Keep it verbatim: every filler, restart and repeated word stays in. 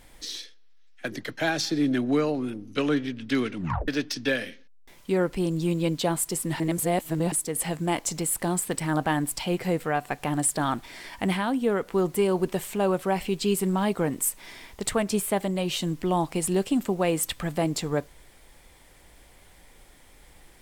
Had the capacity and the will and the ability to do it, and we did it today. European Union Justice and Home Ministers have met to discuss the Taliban's takeover of Afghanistan and how Europe will deal with the flow of refugees and migrants. The twenty-seven nation bloc is looking for ways to prevent a